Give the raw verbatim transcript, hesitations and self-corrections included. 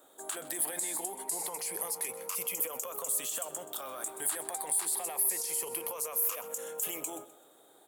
Club des vrais négros, longtemps que je suis inscrit. Si tu ne viens pas quand c'est charbon, travail. Ne viens pas quand ce sera la fête, je suis sur deux trois affaires. Flingo.